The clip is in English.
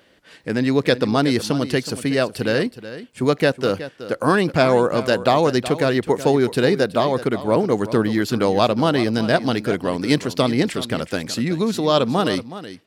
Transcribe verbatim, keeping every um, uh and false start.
And then you look at the money, if someone takes a fee out today, if you look at the, the earning power of that dollar they took out of your portfolio today, that dollar could have grown over thirty years into a lot of money, and then that money could have grown, the interest on the interest kind of thing. So you lose a lot of money